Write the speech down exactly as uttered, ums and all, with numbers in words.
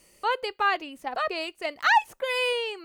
birthday parties have cakes and ice cream.